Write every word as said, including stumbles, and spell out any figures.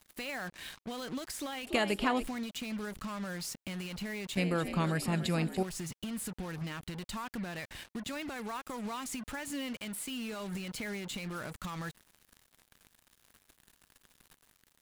Fair. Well, it looks like uh, the California Chamber of Commerce and the Ontario Chamber of Commerce have joined forces in support of NAFTA. To talk about it, we're joined by Rocco Rossi, President and C E O of the Ontario Chamber of Commerce.